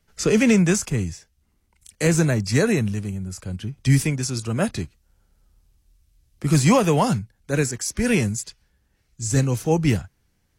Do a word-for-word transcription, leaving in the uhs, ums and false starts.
So even in this case, as a Nigerian living in this country, do you think this is dramatic? Because you are the one that has experienced xenophobia